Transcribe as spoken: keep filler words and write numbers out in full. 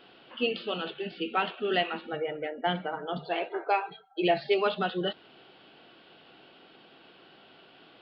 quins són els principals problemes mediambientals de la nostra època i les seues mesures